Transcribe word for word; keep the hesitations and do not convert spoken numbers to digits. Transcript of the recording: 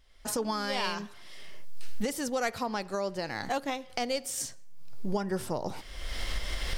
glass of wine. Yeah. This is what I call my girl dinner. Okay. And it's wonderful.